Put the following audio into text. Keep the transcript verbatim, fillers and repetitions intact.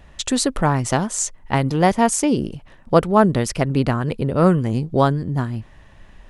to surprise us and let us see what wonders can be done in only one night.